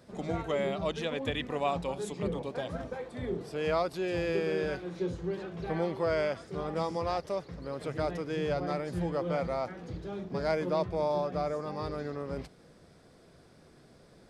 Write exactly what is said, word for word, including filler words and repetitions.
Comunque oggi avete riprovato, soprattutto te. Sì, oggi comunque non abbiamo mollato, abbiamo cercato di andare in fuga per magari dopo dare una mano in un evento.